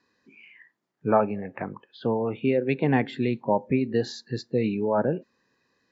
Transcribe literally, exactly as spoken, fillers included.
login attempt. So here we can actually copy, this is the U R L,